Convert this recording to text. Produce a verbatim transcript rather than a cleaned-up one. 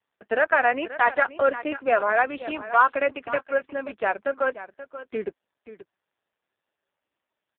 पत्रकारांनी ताच्या अर्थीक वेव्हारा विशीं वांकडे तिकडे प्रस्न विचारतकच तिड